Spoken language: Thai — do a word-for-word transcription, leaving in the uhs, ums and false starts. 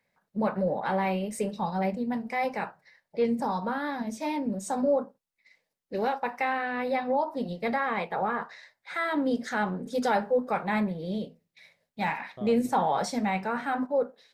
หมวดหมู่อะไรสิ่งของอะไรที่มันใกล้กับดินสอบ้าง เช่น สมุด หรือว่าปากกายางลบอย่างนี้ก็ได้ แต่ว่าห้ามมีคำที่จอยพูดก่อนหน้านี้ อย่าง ครัดิบ นสอ ใช่ไหม ก็ห้ามพูด